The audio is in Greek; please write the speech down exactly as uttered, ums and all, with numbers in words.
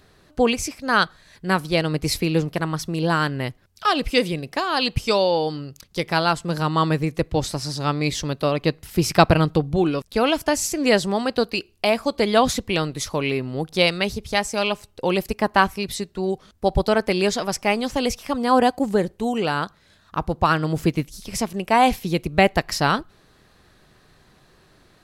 Πολύ συχνά να βγαίνω με τις φίλες μου και να μας μιλάνε. Άλλοι πιο ευγενικά, άλλοι πιο και καλά, ας πούμε, γαμάμε, δείτε πώς θα σας γαμίσουμε τώρα και φυσικά παίρναν τον μπούλο. Και όλα αυτά σε συνδυασμό με το ότι έχω τελειώσει πλέον τη σχολή μου και με έχει πιάσει όλη, όλη αυτή η κατάθλιψη του που από τώρα τελείωσα. Βασικά ένιωθα λες και είχα μια ωραία κουβερτούλα από πάνω μου φοιτητική και ξαφνικά έφυγε, την πέταξα.